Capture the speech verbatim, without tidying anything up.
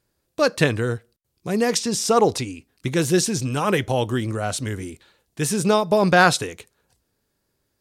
but tender. My next is subtlety, because this is not a Paul Greengrass movie. This is not bombastic.